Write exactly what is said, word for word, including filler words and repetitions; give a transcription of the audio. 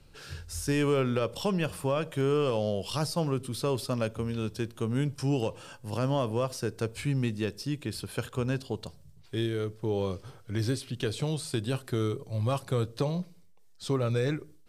C'est la première fois qu'on rassemble tout ça au sein de la communauté de communes pour vraiment avoir cet appui médiatique et se faire connaître autant. Et pour les explications, c'est dire qu'on marque un temps solennel